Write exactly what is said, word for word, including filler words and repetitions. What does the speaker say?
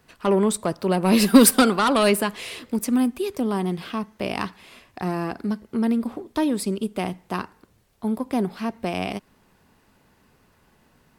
haluan uskoa, että tulevaisuus on valoisa, mutta semmoinen tietynlainen häpeä. Mä, mä niin kuin tajusin itse, että on kokenut häpeä